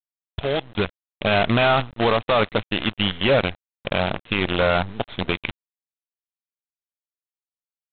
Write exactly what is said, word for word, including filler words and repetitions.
podd eh, med våra starkaste idéer eh, till eh, Boxing Day.